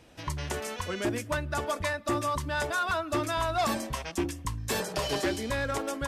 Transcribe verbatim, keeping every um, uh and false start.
Hoy me di cuenta porque todos me han abandonado, porque el dinero no me